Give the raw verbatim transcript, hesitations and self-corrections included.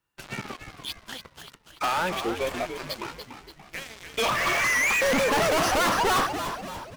Ah, ich will